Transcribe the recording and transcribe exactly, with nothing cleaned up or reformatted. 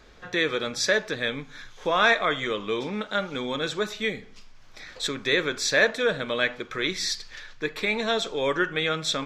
David and said to him, "Why are you alone and no one is with you?" So David said to Ahimelech the priest, "The king has ordered me on some